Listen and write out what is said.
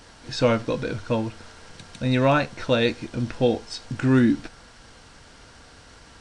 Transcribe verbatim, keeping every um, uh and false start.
Sorry, I've got a bit of a cold. Then you right click and put group.